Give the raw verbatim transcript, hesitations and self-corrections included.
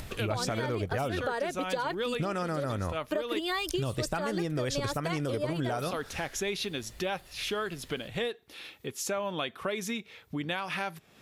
y vas a saber de lo que te hablo. No, no, no, no, no. No, te están vendiendo eso, te están vendiendo que por un lado our taxation is death shirt has been a hit. It's selling like crazy. We now have